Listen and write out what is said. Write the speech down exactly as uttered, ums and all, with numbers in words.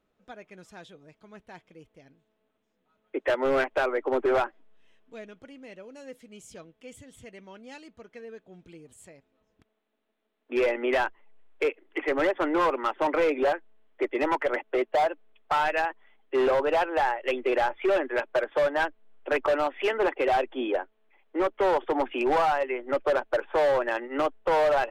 para que nos ayudes. ¿Cómo estás, Cristian? Está muy buenas tardes, ¿cómo te va? Bueno, primero, una definición. ¿Qué es el ceremonial y por qué debe cumplirse? Bien, mira, eh, el ceremonial son normas, son reglas que tenemos que respetar para lograr la, la integración entre las personas, reconociendo la jerarquía. No todos somos iguales, no todas las personas, no todas